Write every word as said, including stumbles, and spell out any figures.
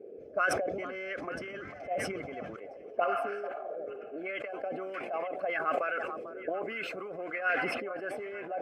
खास करके लिए मचेल तहसील के लिए पूरे कल से एयरटेल का जो टावर था यहाँ पर वो भी शुरू हो गया, जिसकी वजह से